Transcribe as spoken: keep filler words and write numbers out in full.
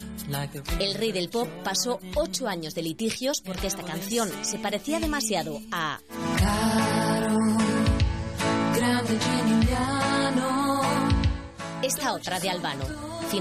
El rey del pop pasó ocho años de litigios porque esta canción se parecía demasiado a... Caro, grande geminiano. Esta otra de Albano.